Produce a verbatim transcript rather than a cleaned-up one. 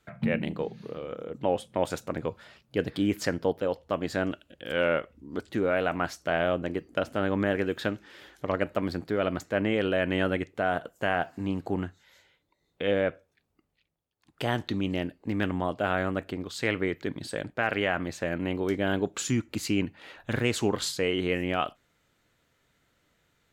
kaikkeen niin kuin, nousesta niin kuin, jotenkin itsen toteuttamisen työelämästä ja jotenkin tästä niin kuin merkityksen rakentamisen työelämästä ja niin edelleen, niin jotenkin tämä, tämä niin kuin, kääntyminen nimenomaan tähän jotakin niin kuin selviytymiseen, pärjäämiseen, niin kuin ikään kuin psyykkisiin resursseihin ja